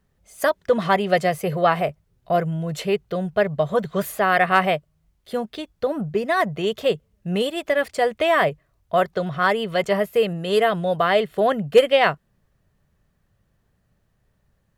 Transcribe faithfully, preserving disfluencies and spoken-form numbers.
सब तुम्हारी वजह से हुआ है और मुझे तुम पर बहुत गुस्सा आ रहा है, क्योंकि तुम बिना देखे मेरी तरफ चलते आए और तुम्हारी वजह से मेरा मोबाइल फोन गिर गया।